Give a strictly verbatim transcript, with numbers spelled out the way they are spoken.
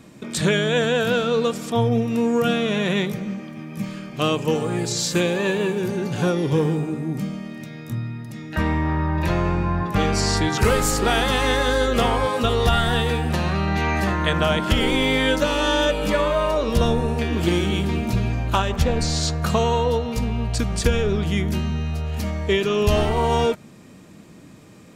The telephone rang, a voice said hello. This is Graceland on the line, and I hear that you're lonely. I just called to tell you it'll all